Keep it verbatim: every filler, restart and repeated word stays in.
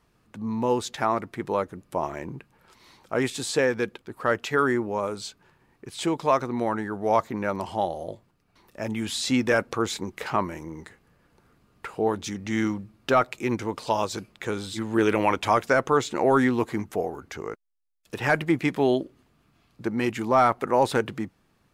the most talented people I could find. I used to say that the criteria was, it's two o'clock in the morning, you're walking down the hall, and you see that person coming towards you. Do you duck into a closet because you really don't want to talk to that person, or are you looking forward to it? It had to be people that made you laugh, but it also had to be